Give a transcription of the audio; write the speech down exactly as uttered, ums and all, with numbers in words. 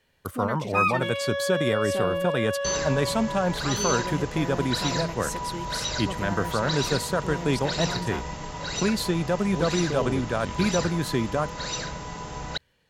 firm or one of its subsidiaries so, or affiliates, and they sometimes refer to the P W C network. Each member firm is a separate legal entity. Please see w w w dot p w c dot com.